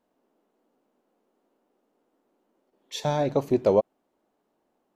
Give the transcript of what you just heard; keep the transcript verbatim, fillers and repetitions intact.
ใช่ก็ฟิตแต่ว่า